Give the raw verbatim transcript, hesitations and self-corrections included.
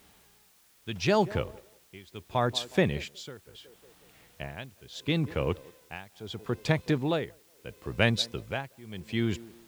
The gel coat is the part's finished surface, and the skin coat acts as a protective layer that prevents the vacuum-infused